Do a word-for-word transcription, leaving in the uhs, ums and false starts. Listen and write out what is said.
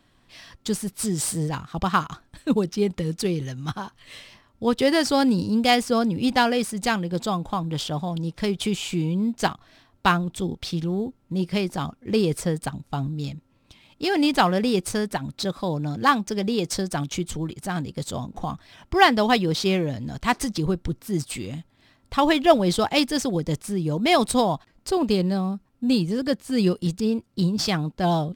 就是自私啊，好不好？我今天得罪人嘛？我觉得说你应该说你遇到类似这样的一个状况的时候，你可以去寻找帮助，譬如你可以找列车长方面，因为你找了列车长之后呢，让这个列车长去处理这样的一个状况，不然的话有些人呢他自己会不自觉，他会认为说哎，这是我的自由，没有错，重点呢你这个自由已经影响到